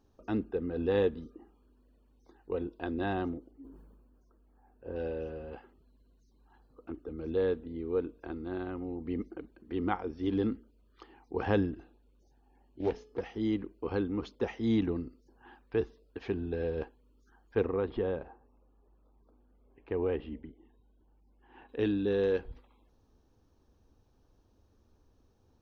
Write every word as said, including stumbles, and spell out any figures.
أنت ملاذي والأنام آه أنت ملاذي والأنام بمعزل، وهل يستحيل وهل مستحيل في في في الرجاء كواجبي.